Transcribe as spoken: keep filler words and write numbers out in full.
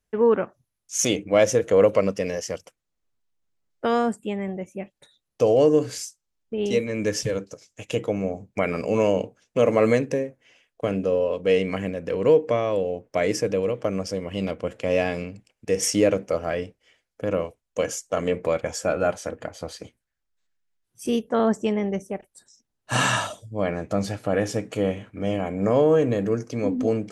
Seguro, Sí, voy a decir que Europa no tiene desierto. todos tienen desiertos. Todos Sí, tienen desiertos. Es que como, bueno, uno normalmente cuando ve imágenes de Europa o países de Europa no se imagina pues que hayan desiertos ahí, pero pues también podría sa- darse el caso así. sí, todos tienen desiertos. Ah, bueno, entonces parece que me ganó en el último Ujú. punto.